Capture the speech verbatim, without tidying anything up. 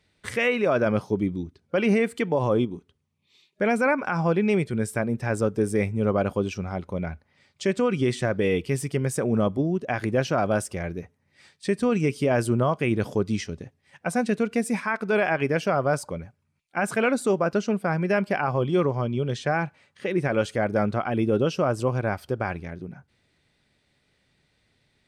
خیلی آدم خوبی بود، ولی حیف که باهایی بود. به نظرم اهالی نمیتونستن این تضاد ذهنی رو برای خودشون حل کنن. چطور یه شبه کسی که مثل اونا بود عقیده‌شو عوض کرده؟ چطور یکی از اونا غیر خودی شده؟ اصلا چطور کسی حق داره عقیده‌شو عوض کنه؟ از خلال صحبتاشون فهمیدم که اهالی و روحانیون شهر خیلی تلاش کردن تا علی داداشو از راه رفته برگردونن.